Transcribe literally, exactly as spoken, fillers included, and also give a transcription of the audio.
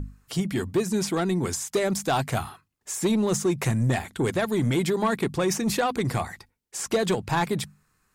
Keep your business running with Stamps dot com. Seamlessly connect with every major marketplace and shopping cart. Schedule package